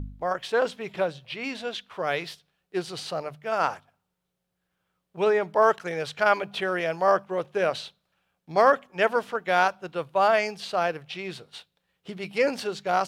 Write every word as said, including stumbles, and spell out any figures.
Mark says, because Jesus Christ is the Son of God. William Barclay, in his commentary on Mark, wrote this: Mark never forgot the divine side of Jesus. He begins his gospel